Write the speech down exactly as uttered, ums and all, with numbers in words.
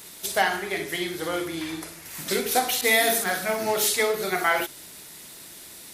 Family and dreams will be Luke's upstairs and has no more skills than a mouse.